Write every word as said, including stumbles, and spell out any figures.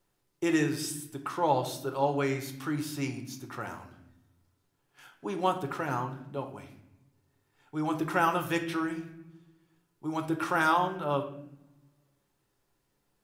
It is the cross that always precedes the crown. We want the crown, don't we? We want the crown of victory. We want the crown of